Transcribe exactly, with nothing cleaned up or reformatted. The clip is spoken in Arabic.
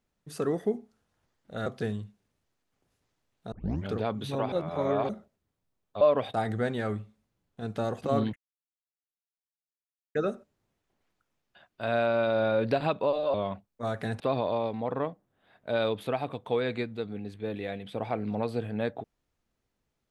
نفسي اروحه آه، تاني. انا كنت رحت دهب بصراحة. مرة، اه رحت. عجباني قوي. انت رحتها قبل مم. كده؟ آه دهب اه. فكانت رحتها اه مرة. آه وبصراحة كانت قوية جدا بالنسبة لي، يعني بصراحة المناظر هناك